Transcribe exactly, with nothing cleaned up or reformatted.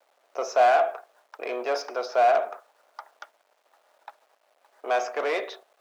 the sap, ingest the sap, masquerade